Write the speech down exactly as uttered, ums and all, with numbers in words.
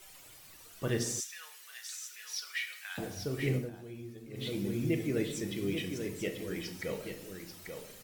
but is still a sociopath. A sociopath. In the ways in which he manipulates situations to get where he's going.